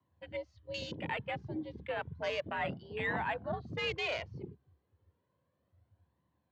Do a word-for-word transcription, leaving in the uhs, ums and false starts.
this week. I guess I'm just gonna play it by ear. I will say this.